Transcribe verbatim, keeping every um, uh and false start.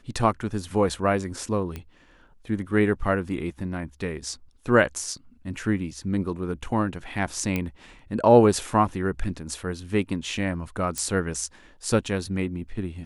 He talked with his voice rising slowly through the greater part of the eighth and ninth days. Threats, entreaties mingled with a torrent of half-sane and always frothy repentance for his vacant sham of God's service, such as made me pity him.